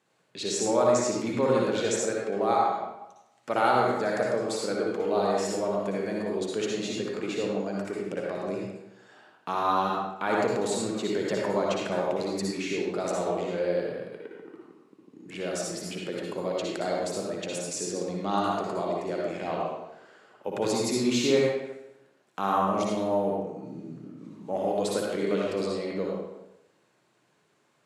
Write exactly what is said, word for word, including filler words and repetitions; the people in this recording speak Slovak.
že Slovanisti výborne držia stred pola. Práve vďaka tomu stredu pola je Slovan ten jeden gól úspešnejší, tak prišiel moment, kedy prepadli. A aj to posunutie Peťa Kovačíka o pozíciu vyššie ukázalo, že, že ja si myslím, že Peťa Kovačík aj v ostatnej časti sezóny má na to kvality, aby hral o pozíciu vyššie a možno mohol dostať príležitosť niekto